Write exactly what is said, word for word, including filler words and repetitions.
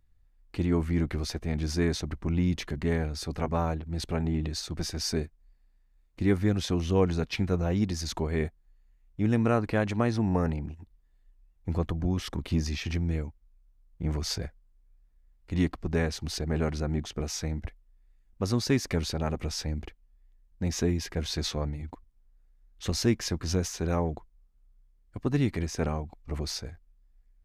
Queria ouvir o que você tem a dizer sobre política, guerra, seu trabalho, minhas planilhas, o P C C. Queria ver nos seus olhos a tinta da íris escorrer e me lembrar do que há de mais humano em mim, enquanto busco o que existe de meu em você. Queria que pudéssemos ser melhores amigos para sempre, mas não sei se quero ser nada para sempre. Nem sei se quero ser só amigo. Só sei que se eu quisesse ser algo, eu poderia querer ser algo para você.